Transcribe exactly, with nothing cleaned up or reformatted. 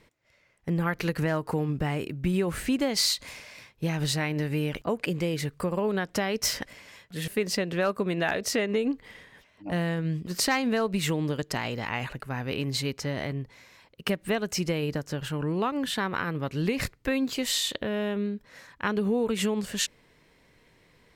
Een hartelijk welkom bij Biofides. Ja, we zijn er weer, ook in deze coronatijd. Dus Vincent, welkom in de uitzending. Um, het zijn wel bijzondere tijden eigenlijk waar we in zitten. En ik heb wel het idee dat er zo langzaamaan wat lichtpuntjes um, aan de horizon verschijnen.